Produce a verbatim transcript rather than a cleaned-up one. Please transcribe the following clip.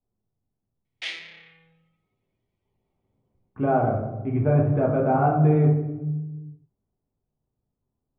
Claro, y quizás necesita plata antes.